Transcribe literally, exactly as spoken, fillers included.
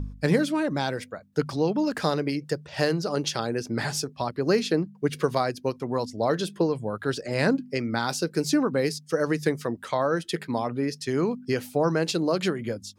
And here's why it matters, Brett. The global economy depends on China's massive population, which provides both the world's largest pool of workers and a massive consumer base for everything from cars to commodities to the aforementioned luxury goods.